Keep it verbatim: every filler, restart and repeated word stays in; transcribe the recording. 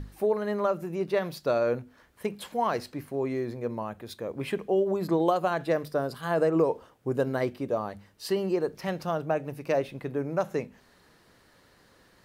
fallen in love with your gemstone, think twice before using a microscope. We should always love our gemstones, how they look with the naked eye. Seeing it at ten times magnification can do nothing